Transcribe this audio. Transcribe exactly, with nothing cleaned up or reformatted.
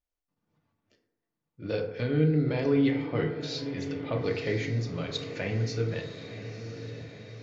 The Ern Malley hoax is the publication's most famous event.